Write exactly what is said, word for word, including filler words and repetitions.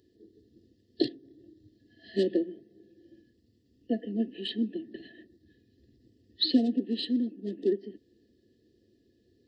হ্যাঁ দাদা, তাকে আমার ভীষণ দরকার। সে আমাকে ভীষণ অপমান করেছে।